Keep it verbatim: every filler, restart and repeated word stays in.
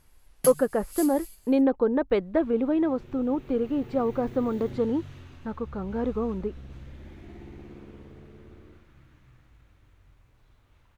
ఒక కస్టమర్ నిన్న కొన్న పెద్ద విలువైన వస్తువును తిరిగి ఇచ్చే అవకాశం ఉండొచ్చని నాకు కంగారుగా ఉంది.